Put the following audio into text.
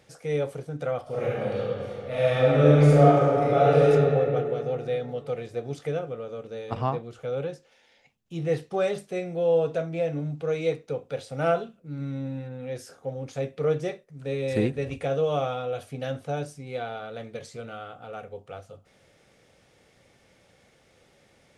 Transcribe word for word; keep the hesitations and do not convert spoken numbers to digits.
Es que ofrecen trabajo realmente. Eh, uno de mis trabajos principales es como evaluador de motores de búsqueda, evaluador de, de buscadores. Y después tengo también un proyecto personal, mmm, es como un side project de, ¿sí? dedicado a las finanzas y a la inversión a, a largo plazo.